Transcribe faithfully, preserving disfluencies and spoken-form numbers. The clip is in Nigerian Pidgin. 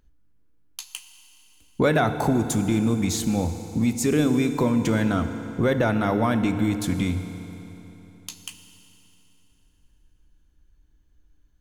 Weather cool today no be small, with rain wey come join am, weather na one degree today.